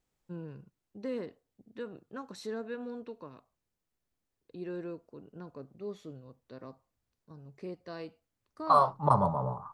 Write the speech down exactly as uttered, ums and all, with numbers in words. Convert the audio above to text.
うん。で、で、なんか調べ物とか、いろいろこう、なんかどうすんのって言ったら、あの、携帯か、あ、まあまあまあま